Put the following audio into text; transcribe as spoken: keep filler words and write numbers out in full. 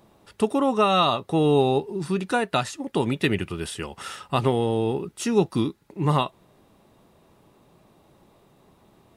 ところがこう振り返って足元を見てみるとですよ、あの中国、まあ